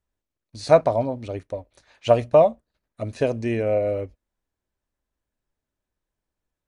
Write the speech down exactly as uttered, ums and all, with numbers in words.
Ça, par exemple, j'arrive pas. J'arrive pas à me faire des, euh,